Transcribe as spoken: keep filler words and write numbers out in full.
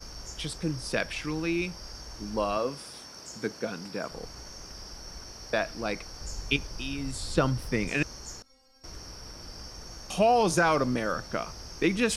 just conceptually love the Gun Devil. That, like, it is something. And it calls out America. They just